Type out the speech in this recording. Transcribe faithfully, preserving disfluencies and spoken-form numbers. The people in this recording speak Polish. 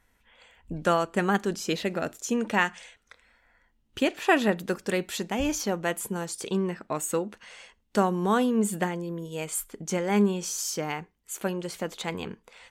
Do tematu dzisiejszego odcinka. Pierwsza rzecz, do której przydaje się obecność innych osób, to moim zdaniem jest dzielenie się swoim doświadczeniem.